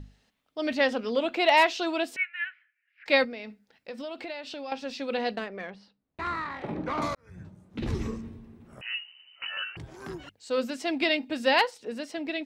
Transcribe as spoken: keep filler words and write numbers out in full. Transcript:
Let me tell you something. Little kid Ashley would have seen this. Scared me. If little kid Ashley watched this, she would have had nightmares. So is this him getting possessed? Is this him getting